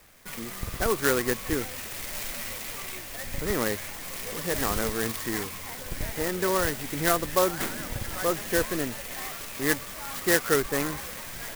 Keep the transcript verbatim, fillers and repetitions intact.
That was really good too. But anyway, we're heading on over into Pandora. As you can hear all the bugs, bugs chirping and weird scarecrow things.